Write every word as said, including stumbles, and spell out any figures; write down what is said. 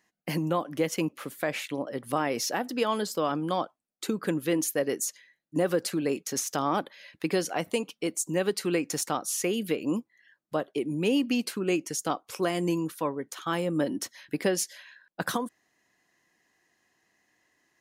and not getting professional advice. I have to be honest, though, I'm not too convinced that it's never too late to start, because I think it's never too late to start saving, but it may be too late to start planning for retirement, because a comfortable